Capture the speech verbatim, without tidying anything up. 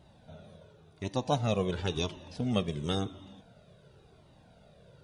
يتطهر بالحجر ثم بالماء